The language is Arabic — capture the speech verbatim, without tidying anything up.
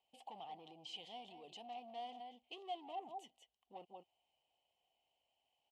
يصرفكم عن الانشغال وجمع المال إلا الموت.